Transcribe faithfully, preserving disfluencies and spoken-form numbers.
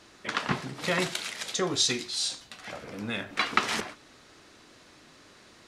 Okay, till the seats, shove it in there.